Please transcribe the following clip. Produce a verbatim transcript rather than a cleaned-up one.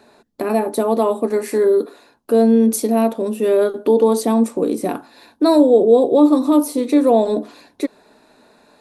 打打交道，或者是跟其他同学多多相处一下。那我我我很好奇，这种